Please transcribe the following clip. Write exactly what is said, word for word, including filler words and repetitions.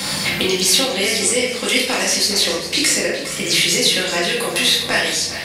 Une émission réalisée et produite par l'association Pixel Up et diffusée sur Radio Campus Paris.